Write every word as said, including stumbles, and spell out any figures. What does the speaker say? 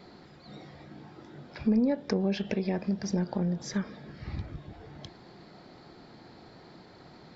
Мне тоже приятно познакомиться.